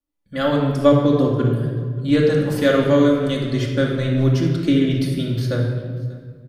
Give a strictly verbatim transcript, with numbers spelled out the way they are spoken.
Miałem dwa podobne. Jeden ofiarowałem niegdyś pewnej młodziutkiej Litwince.